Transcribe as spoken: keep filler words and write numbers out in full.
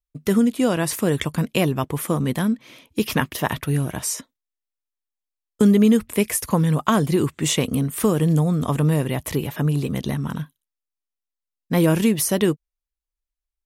inte hunnit göras före klockan elva på förmiddagen är knappt värt att göras. Under min uppväxt kom jag nog aldrig upp ur sängen före någon av de övriga tre familjemedlemmarna. När jag rusade upp